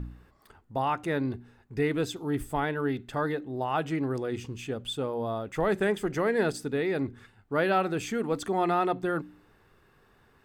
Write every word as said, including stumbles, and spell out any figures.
Bakken Davis Refinery target lodging relationship. So, uh, Troy, thanks for joining us today. And right out of the chute, what's going on up there?